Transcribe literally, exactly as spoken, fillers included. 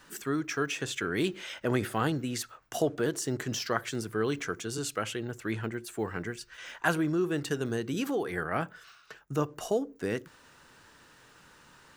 through church history, and we find these pulpits and constructions of early churches, especially in the three hundreds, four hundreds. As we move into the medieval era, the pulpit